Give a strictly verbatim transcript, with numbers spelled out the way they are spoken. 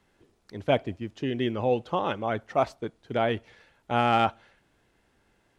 In fact, if you've tuned in the whole time, I trust that today uh,